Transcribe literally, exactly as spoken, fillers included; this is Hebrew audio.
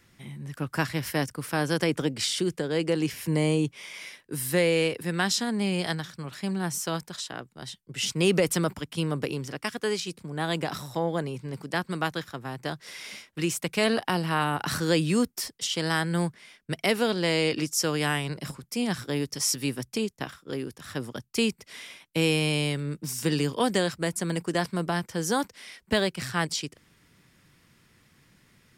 זה כל כך יפה, התקופה הזאת, ההתרגשות הרגע לפני, ו, ומה שאנחנו הולכים לעשות עכשיו, בשני בעצם הפרקים הבאים, זה לקחת איזושהי תמונה רגע אחורנית, נקודת מבט רחבה יותר, ולהסתכל על האחריות שלנו, מעבר ליצור יין איכותי, האחריות הסביבתית, האחריות החברתית, ולראות דרך בעצם הנקודת מבט הזאת, פרק אחד שהתאר,